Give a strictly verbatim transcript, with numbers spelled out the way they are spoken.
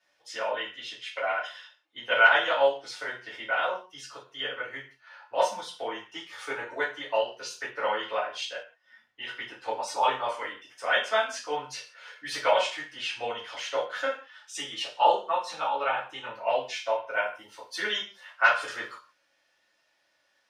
sozialethischen Gespräch. In der Reihe Altersfreundliche Welt diskutieren wir heute, was muss Politik für eine gute Altersbetreuung leisten. Ich bin der Thomas Wallimann von Ethik zweiundzwanzig und unser Gast heute ist Monika Stocker. Sie ist Altnationalrätin und Altstadträtin von Zürich. Herzlich willkommen.